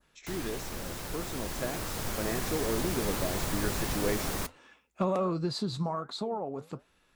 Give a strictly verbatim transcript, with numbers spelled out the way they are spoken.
Construe this as personal tax, financial, or legal advice for your situation. Hello, this is Mark Sorrell with the